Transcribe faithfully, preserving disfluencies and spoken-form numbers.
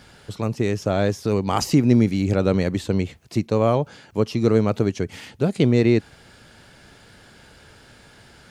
Poslanci es a es s masívnymi výhradami, aby som ich citoval, voči Igorovi Matovičovi. Do akej miery je